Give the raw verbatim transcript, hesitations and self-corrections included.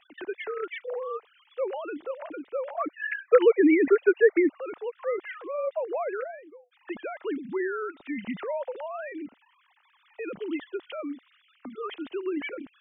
to the church, so on and so on and so on. But look, in the interest of taking a clinical approach from a wider angle, exactly where do you draw the line in a belief system versus delusion?